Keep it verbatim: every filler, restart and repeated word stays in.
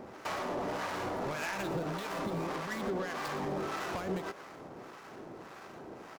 Well, that is a nifty redirect by McDonald.